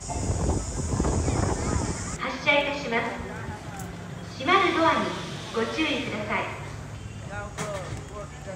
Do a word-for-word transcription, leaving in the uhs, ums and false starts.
発車いたします。閉まるドアにご注意ください。